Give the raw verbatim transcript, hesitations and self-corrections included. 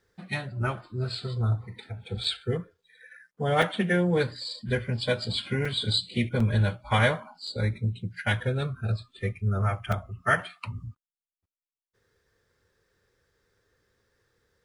And nope, this is not the captive screw. What I like to do with different sets of screws is keep them in a pile so I can keep track of them as I'm taking the laptop apart.